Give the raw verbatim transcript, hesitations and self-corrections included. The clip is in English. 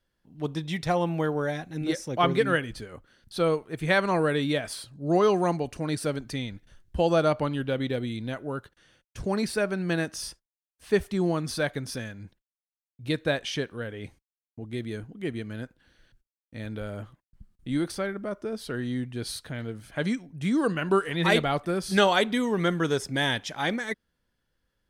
Well, did you tell them where we're at in this? Yeah, like, I'm getting you... ready to. So if you haven't already, yes, Royal Rumble twenty seventeen. Pull that up on your W W E network. twenty-seven minutes, fifty-one seconds in. Get that shit ready. We'll give you we'll give you a minute. And uh, are you excited about this, or are you just kind of have you do you remember anything I, about this? No, I do remember this match. I'm